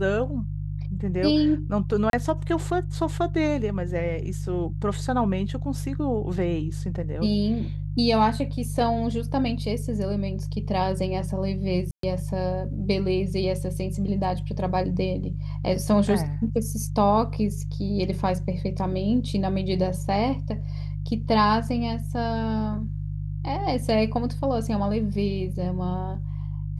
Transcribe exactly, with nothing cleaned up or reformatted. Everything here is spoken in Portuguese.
razão, entendeu? Sim, Não, tô- não é só porque eu fã- sou fã dele, mas é isso, profissionalmente eu consigo ver isso, entendeu? sim. E eu acho que são justamente esses elementos que trazem essa leveza e essa beleza e essa sensibilidade para o trabalho dele. É, são É, justamente esses toques que ele faz perfeitamente, na medida certa, que trazem essa. É, essa é como tu falou, assim, é uma leveza, é uma